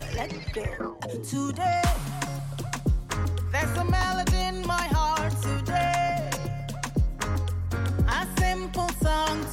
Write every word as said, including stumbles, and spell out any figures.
Let go. Today, there's a melody in my heart today. A simple song